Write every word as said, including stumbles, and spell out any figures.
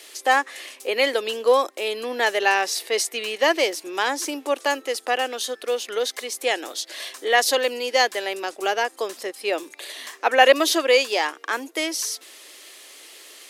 Está en el domingo en una de las festividades más importantes para nosotros los cristianos, la solemnidad de la Inmaculada Concepción. Hablaremos sobre ella. Antes,